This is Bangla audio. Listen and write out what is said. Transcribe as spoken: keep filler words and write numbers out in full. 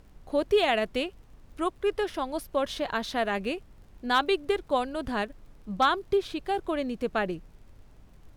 ক্ষতি এড়াতে প্রকৃত সংস্পর্শে আসার আগে নাবিকদের কর্ণধার বাম্পটি স্বীকার করে নিতে পারে।